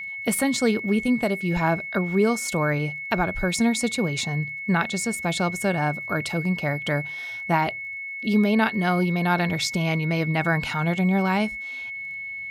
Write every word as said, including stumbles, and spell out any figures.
Essentially, we think that if you have a real story about a person or situation, not just a special episode of or a token character that you may not know, you may not understand, you may have never encountered in your life,